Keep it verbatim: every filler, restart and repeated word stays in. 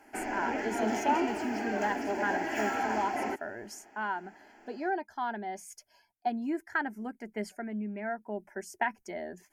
Uh, is a distinction that's usually left kind of for philosophers. Um, but you're an economist, and you've kind of looked at this from a numerical perspective.